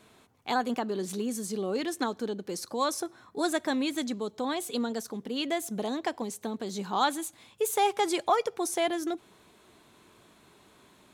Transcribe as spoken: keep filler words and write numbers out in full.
Ela tem cabelos lisos e loiros na altura do pescoço, usa camisa de botões e mangas compridas, branca com estampas de rosas e cerca de oito pulseiras no